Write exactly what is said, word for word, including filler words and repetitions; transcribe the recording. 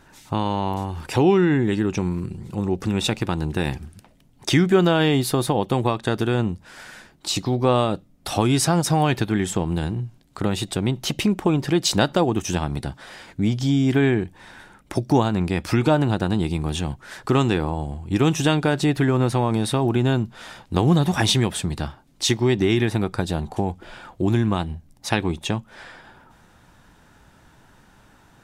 어, 겨울 얘기로 좀 오늘 오프닝을 시작해봤는데 기후변화에 있어서 어떤 과학자들은 지구가 더 이상 상황을 되돌릴 수 없는 그런 시점인 티핑 포인트를 지났다고도 주장합니다. 위기를 복구하는 게 불가능하다는 얘기인 거죠. 그런데요, 이런 주장까지 들려오는 상황에서 우리는 너무나도 관심이 없습니다. 지구의 내일을 생각하지 않고 오늘만 살고 있죠.